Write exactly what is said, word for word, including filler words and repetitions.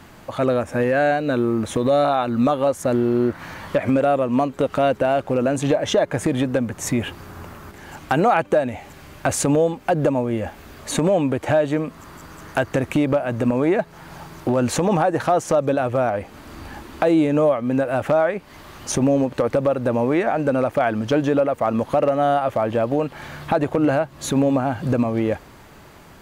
غثيان، الصداع، المغص، احمرار المنطقة، تآكل الأنسجة، أشياء كثير جدا بتصير. النوع الثاني السموم الدموية، سموم بتهاجم التركيبة الدموية، والسموم هذه خاصة بالأفاعي. أي نوع من الأفاعي سمومه بتعتبر دموية. عندنا الأفاعي المجلجلة، الأفعى المقرنة، أفعى الجابون، هذه كلها سمومها دموية.